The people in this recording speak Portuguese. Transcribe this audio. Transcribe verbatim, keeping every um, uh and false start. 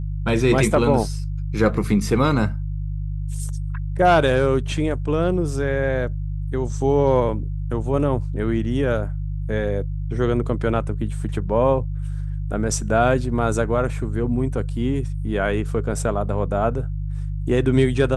Mas aí, Mas tem tá bom. planos já pro fim de semana? Cara, eu tinha planos, é, eu vou, eu vou não, eu iria, é, tô jogando campeonato aqui de futebol da minha cidade, mas agora choveu muito aqui e aí foi cancelada a rodada. E aí domingo, dia da